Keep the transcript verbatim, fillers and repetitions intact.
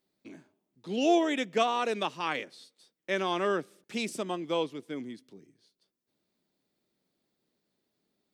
Glory to God in the highest, and on earth peace among those with whom he's pleased.